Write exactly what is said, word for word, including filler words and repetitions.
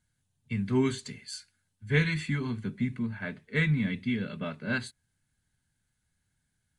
In those days, very few of the people had any idea about us.